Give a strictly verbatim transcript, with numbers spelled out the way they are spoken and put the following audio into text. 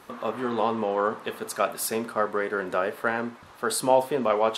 of your lawnmower if it's got the same carburetor and diaphragm. For a small fin, by watching